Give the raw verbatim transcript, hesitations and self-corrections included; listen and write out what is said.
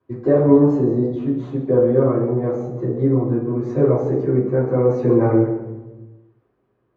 Il termine ses études supérieures à l'Université libre de Bruxelles en sécurité internationale.